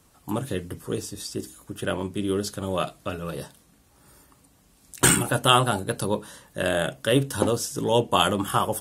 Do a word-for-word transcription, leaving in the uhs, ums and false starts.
markay depressive state ku jiraan ama periods kana waa balwaya marka taan kan ka tago qaybta hada si loo baaro maxaa qof